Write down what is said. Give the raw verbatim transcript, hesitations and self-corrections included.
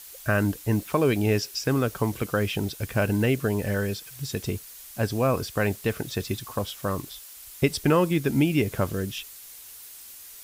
and in following years similar conflagrations occurred in neighbouring areas of the city, as well as spreading to different cities across France. It's been argued that media coverage